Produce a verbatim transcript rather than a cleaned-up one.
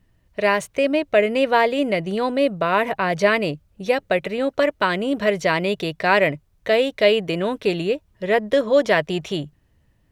रास्ते में पड़ने वाली नदियों में बाढ़ आ जाने, या पटरियों पर पानी भर जाने के कारण, कई कई दिनों के लिए, रद्द हो जाती थी.